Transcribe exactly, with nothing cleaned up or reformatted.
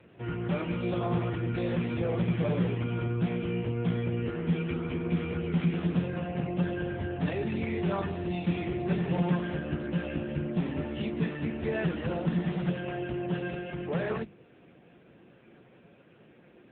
Come on, get your coat. Maybe you don't need the point. Keep it together.